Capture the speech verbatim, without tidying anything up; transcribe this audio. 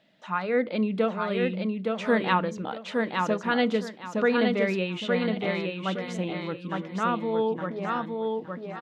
tired and you don't tired really and you don't turn really, out as much turn out so kind of just so bring in a variation bring in a variation like you're saying working like on your novel working novel working